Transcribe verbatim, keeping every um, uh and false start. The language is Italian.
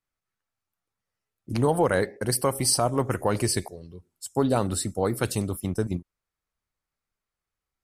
Il nuovo re restò a fissarlo per qualche secondo, spogliandosi poi facendo finta di nulla.